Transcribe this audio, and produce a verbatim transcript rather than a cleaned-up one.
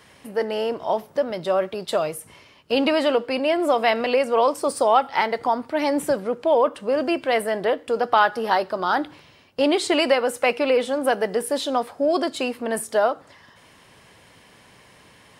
The name of the majority choice. Individual opinions of M L As were also sought and a comprehensive report will be presented to the party high command. Initially, there were speculations that the decision of who the chief minister